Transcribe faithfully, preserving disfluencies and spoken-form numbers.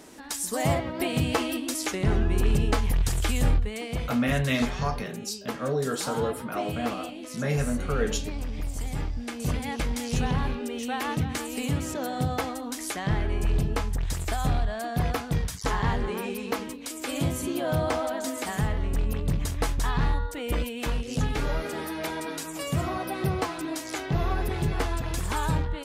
Sweat beats, feel me, Cupid. A man named Hawkins, an earlier settler from Alabama, may have encouraged the